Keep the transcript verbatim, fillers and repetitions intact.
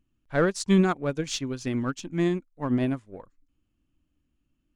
Pirates knew not whether she was a merchantman or man of war.